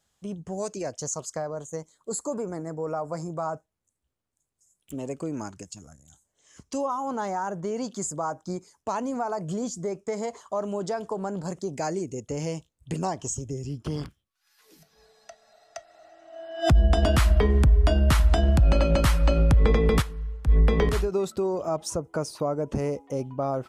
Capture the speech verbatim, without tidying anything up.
भी बहुत ही अच्छे सब्सक्राइबर से, उसको भी मैंने बोला वही बात, मेरे को ही मार के चला गया। तो आओ ना यार, देरी किस बात की, पानी वाला ग्लिच देखते हैं और मोजांग को मन भर के गाली देते हैं बिना किसी देरी के। तो दोस्तों आप सबका स्वागत है एक बार